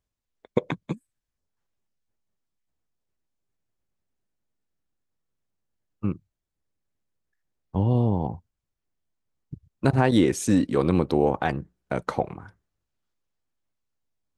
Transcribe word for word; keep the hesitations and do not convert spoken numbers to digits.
嗯，哦，那它也是有那么多按呃孔吗？